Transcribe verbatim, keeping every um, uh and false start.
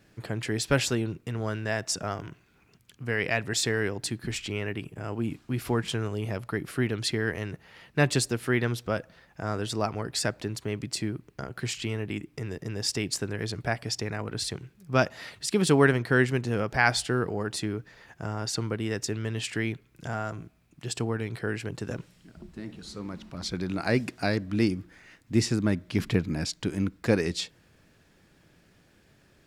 country, especially in, in one that's um, very adversarial to Christianity. Uh, we, we fortunately have great freedoms here, and not just the freedoms, but uh, there's a lot more acceptance maybe to uh, Christianity in the in the States than there is in Pakistan, I would assume. But just give us a word of encouragement to a pastor or to uh, somebody that's in ministry, um, just a word of encouragement to them. Thank you so much, Pastor Dylan. I, I believe this is my giftedness to encourage